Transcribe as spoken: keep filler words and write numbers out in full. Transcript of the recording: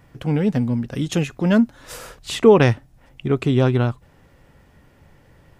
대통령이 된 겁니다. 이천십구 년 칠월에 이렇게 이야기를 하고